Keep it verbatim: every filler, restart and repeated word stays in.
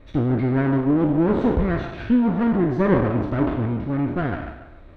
Storage around the world will surpass two hundred zettabytes by twenty twenty-five.